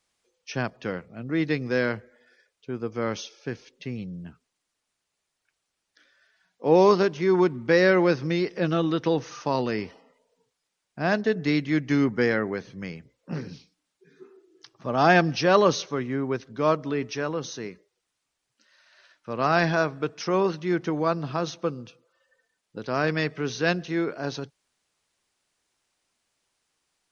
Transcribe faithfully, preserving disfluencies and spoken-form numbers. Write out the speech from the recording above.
chapter, and reading there to the verse fifteen. Oh, that you would bear with me in a little folly. And indeed you do bear with me. For I am jealous for you with godly jealousy. For I have betrothed you to one husband, that I may present you as a